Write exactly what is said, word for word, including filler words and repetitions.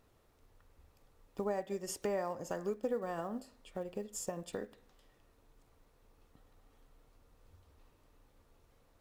the way I do this bail is I loop it around, try to get it centered.